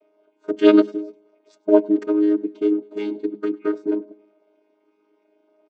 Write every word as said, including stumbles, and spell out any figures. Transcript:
For Genesis, his sporting career became faint and regretful.